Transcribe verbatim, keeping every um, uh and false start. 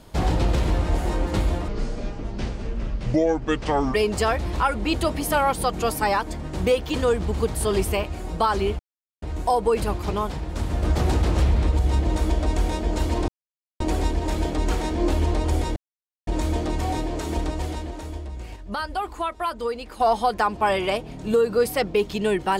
বৰপেটাৰ ৰেঞ্জাৰ আৰু বিট অফিচাৰৰ ছত্ৰ ছায়াত বেকি নৈৰ বুকুত চলিছে বালিৰ অবৈধ খনন বান্দৰ খোৱাৰ পৰা দৈনিক শ শ ডাম্পাৰেৰে লৈ গৈছে বেকি নৈৰ বালি